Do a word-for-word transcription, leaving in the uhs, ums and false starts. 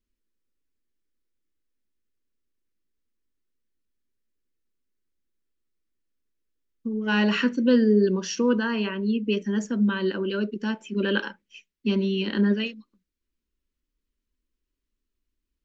هو على حسب المشروع ده يعني بيتناسب مع الأولويات بتاعتي ولا لأ. يعني أنا زي